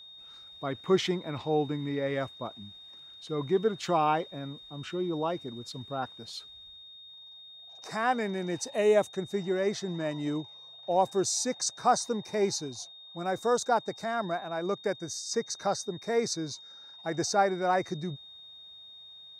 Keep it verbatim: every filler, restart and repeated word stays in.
by pushing and holding the A F button. So give it a try, and I'm sure you'll like it with some practice. Canon, in its A F configuration menu, offers six custom cases. When I first got the camera and I looked at the six custom cases, I decided that I could do